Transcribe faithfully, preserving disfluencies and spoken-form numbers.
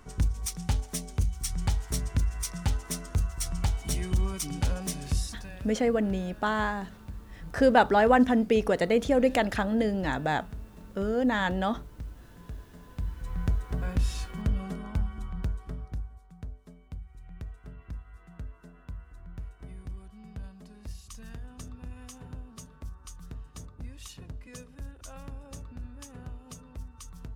ไม่ใช่วันนี้ป้าคือแบบร้อยวันพันปีกว่าจะได้เที่ยวด้วยกันครั้งนึงอ่ะแบบเออนานเนาะ